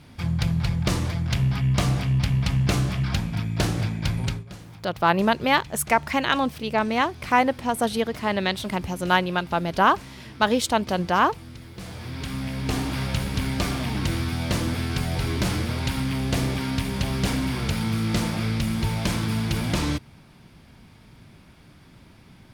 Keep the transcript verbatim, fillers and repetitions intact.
Dort war niemand mehr, es gab keinen anderen Flieger mehr, keine Passagiere, keine Menschen, kein Personal, niemand war mehr da. Marie stand dann da.